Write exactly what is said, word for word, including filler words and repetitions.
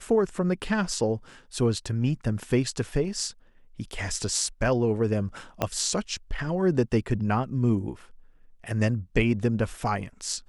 forth from the castle so as to meet them face to face, he cast a spell over them of such power that they could not move, and then bade them defiance.